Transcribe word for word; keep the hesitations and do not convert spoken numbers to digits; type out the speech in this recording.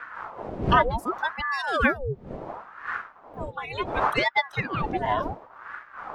อ่านหนังสือมันไม่ดีนะรู้ไหมเรื่องมันเปลี่ยนเป็นถึงไปแล้ว